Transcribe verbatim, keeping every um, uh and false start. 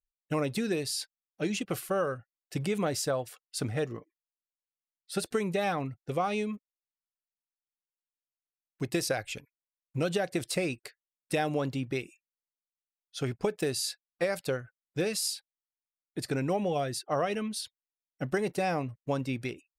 Now, when I do this, I usually prefer to give myself some headroom. So let's bring down the volume with this action. Nudge active take down one D B. So if you put this after this, it's going to normalize our items and bring it down one D B.